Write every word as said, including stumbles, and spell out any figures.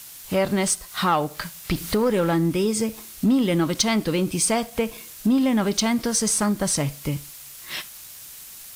Ernest Hauck, pittore olandese, millenovecentoventisette millenovecentosessantasette.